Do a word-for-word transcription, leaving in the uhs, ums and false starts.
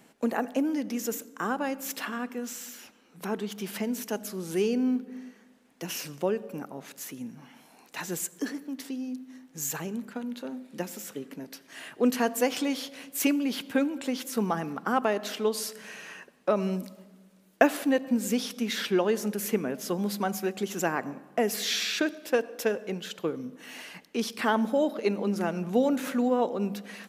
Und am Ende dieses Arbeitstages war durch die Fenster zu sehen, dass Wolken aufziehen, dass es irgendwie sein könnte, dass es regnet. Und tatsächlich ziemlich pünktlich zu meinem Arbeitsschluss ähm, öffneten sich die Schleusen des Himmels, so muss man es wirklich sagen. Es schüttete in Strömen. Ich kam hoch in unseren Wohnflur und